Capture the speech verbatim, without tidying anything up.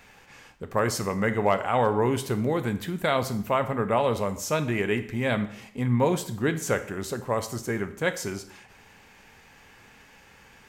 The price of a megawatt hour rose to more than two thousand five hundred dollars on Sunday at eight p.m. in most grid sectors across the state of Texas,